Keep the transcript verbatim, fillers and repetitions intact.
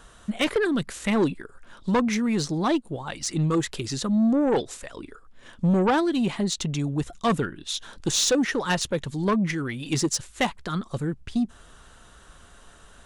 An economic failure, luxury is likewise, in most cases, a moral failure. Morality has to do with others. The social aspect of luxury is its effect on other people.